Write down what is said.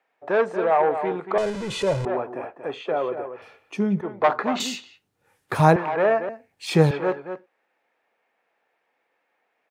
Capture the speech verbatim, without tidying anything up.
tezra'u fil kalbi şehvete, eşşehvete. Çünkü bakış kalbe şehvet